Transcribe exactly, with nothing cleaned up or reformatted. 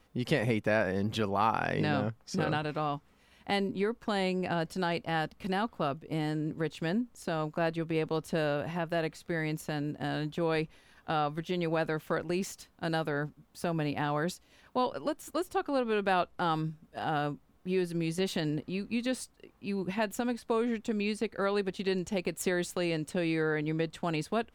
you can't hate that in July. You no, know? So. no, not at all. And you're playing uh, tonight at Canal Club in Richmond, so I'm glad you'll be able to have that experience and uh, enjoy uh, Virginia weather for at least another so many hours. Well, let's let's talk a little bit about um, uh, you as a musician. You you just you had some exposure to music early, but you didn't take it seriously until you were in your mid twenties. What